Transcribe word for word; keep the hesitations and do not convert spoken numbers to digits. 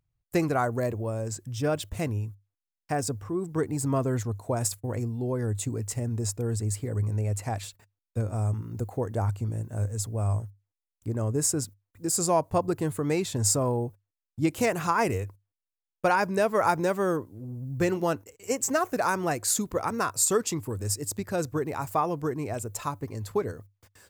thing that I read was Judge Penny has approved Brittany's mother's request for a lawyer to attend this Thursday's hearing, and they attached the um, the court document uh, as well. You know, this is this is all public information, so you can't hide it. But I've never I've never been one. It's not that I'm like super. I'm not searching for this. It's because Brittany. I follow Brittany as a topic in Twitter.